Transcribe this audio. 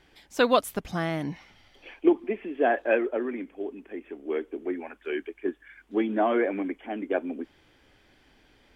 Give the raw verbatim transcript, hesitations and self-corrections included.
So what's the plan? Look, this is a, a, a really important piece of work that we want to do because we know, and when we came to government with